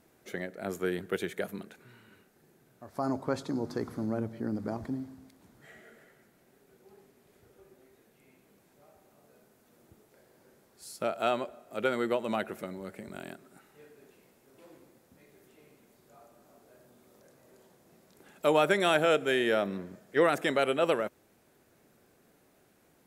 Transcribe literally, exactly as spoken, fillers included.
it as the British government. Our final question we'll take from right up here in the balcony. So, um, I don't think we've got the microphone working there yet. Oh, I think I heard the, um, you're asking about another referendum.